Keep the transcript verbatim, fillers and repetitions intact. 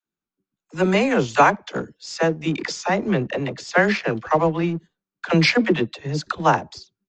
The mayor's doctor said the excitement and exertion probably contributed to his collapse.